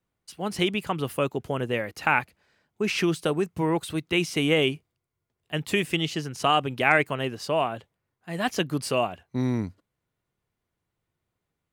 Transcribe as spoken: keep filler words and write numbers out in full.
once he becomes a focal point of their attack, with Schuster, with Brooks, with D C E, and two finishers and Saab and Garrick on either side, hey, that's a good side. Mm.